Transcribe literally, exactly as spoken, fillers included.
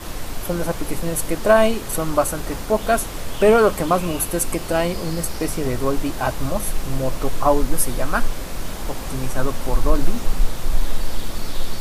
son las aplicaciones que trae, son bastante pocas, pero lo que más me gusta es que trae una especie de Dolby Atmos, Moto Audio se llama, optimizado por Dolby.